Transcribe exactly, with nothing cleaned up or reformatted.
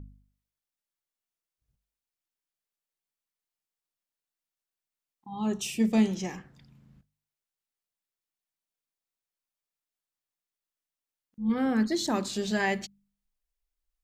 哦，区分一下。啊，这小吃是还挺